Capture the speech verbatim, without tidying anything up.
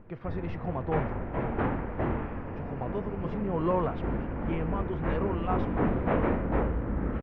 Και φάση έχει χωματόδρομο. Και ο χωματόδρομος είναι ολόλασπος, γεμάτος νερό λάσπο.